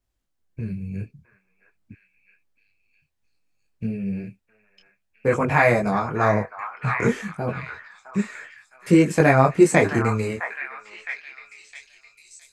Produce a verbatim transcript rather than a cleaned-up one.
อืมอืมเป็นคนไทยอะเนาะเราเราพี่แสดงว่าพี่ใส่ทีหนึ่งนี้